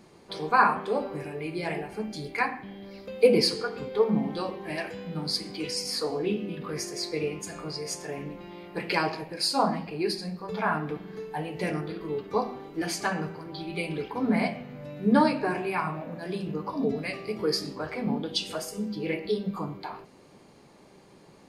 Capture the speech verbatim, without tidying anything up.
trovato per alleviare la fatica ed è soprattutto un modo per non sentirsi soli in questa esperienza così estremi, perché altre persone che io sto incontrando all'interno del gruppo la stanno condividendo con me, noi parliamo una lingua comune e questo in qualche modo ci fa sentire in contatto.